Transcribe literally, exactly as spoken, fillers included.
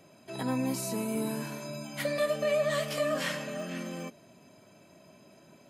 and I'm missing you. I'll never be like you.